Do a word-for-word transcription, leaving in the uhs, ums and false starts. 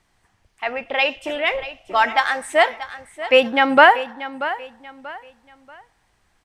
Have it right, children? Got the answer? Page number? Page number? Page number? Page number?